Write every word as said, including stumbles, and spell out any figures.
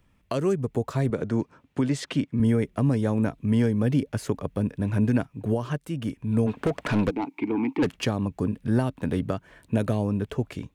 ꯑꯔꯣꯏꯕ ꯄꯣꯛꯈꯥꯏꯕ ꯑꯗꯨ ꯄꯨꯂꯤꯁꯀꯤ ꯃꯤꯑꯣꯏ ꯑꯃ ꯌꯥꯎꯅ ꯃꯤꯑꯣꯏ ꯃꯔꯤ ꯑꯁꯣꯛ ꯑꯄꯟ ꯅꯪꯍꯟꯗꯨꯅ ꯒꯨꯋꯥꯍꯥꯇꯤꯒꯤ ꯅꯣꯡꯄꯣꯛ ꯊꯪꯕꯗ ꯀꯤꯂꯣꯃꯤꯇꯔ ꯆꯥꯝꯃ ꯀꯨꯟ ꯂꯥꯞꯅ ꯂꯩꯕ ꯅꯥꯒꯥꯎꯟꯗ ꯊꯣꯛꯈꯤ꯫